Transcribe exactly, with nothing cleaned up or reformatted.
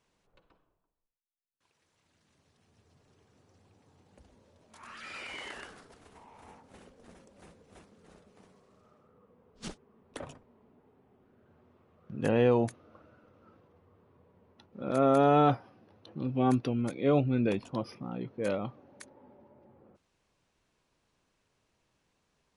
De jó. Uh, nem tudom meg. Jó, mindegy, használjuk el.